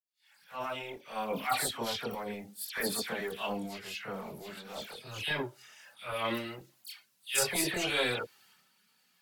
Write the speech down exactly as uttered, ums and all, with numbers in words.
Chalani, uh, aké sú vaše roli z tejto série, Paolo, môžeš, uh, môžeš začať? Začnem. Um, ja si myslím, že